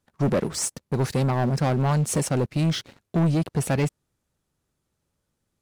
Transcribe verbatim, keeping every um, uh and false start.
روبروست. به گفته مقامات آلمان سه سال پیش او یک پسر